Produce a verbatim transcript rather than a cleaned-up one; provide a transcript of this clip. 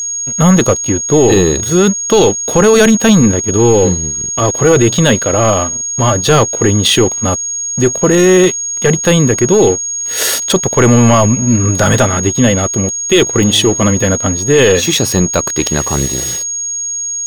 なんでかっていうと、えー、ずっとこれをやりたいんだけど、うん、あこれはできないから、まあじゃあこれにしようかな。で、これやりたいんだけど、ちょっとこれもまあ、うん、ダメだな、できないなと思って、これにしようかなみたいな感じで。取捨選択的な感じなんです。